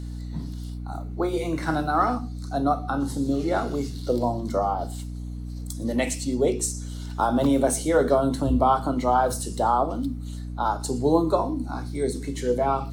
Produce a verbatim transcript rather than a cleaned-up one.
Uh, we in Kununurra are not unfamiliar with the long drive. In the next few weeks, uh, many of us here are going to embark on drives to Darwin, uh, to Wollongong. Uh, here is a picture of our